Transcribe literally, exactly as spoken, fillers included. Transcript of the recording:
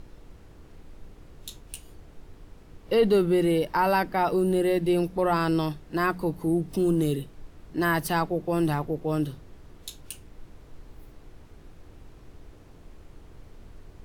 Edobere alaka unere dị mkpụrụ anọ n'akụkụ ukwu unere na-acha akwụkwọ ndụ akwụkwọ ndụ.